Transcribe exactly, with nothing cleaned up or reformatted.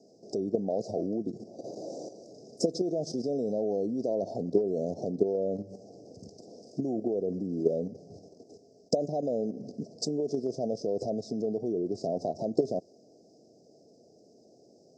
的一个茅草屋里。在这段时间里呢，我遇到了很多人，很多路过的旅人。当他们经过这座山的时候，他们心中都会有一个想法，他们都想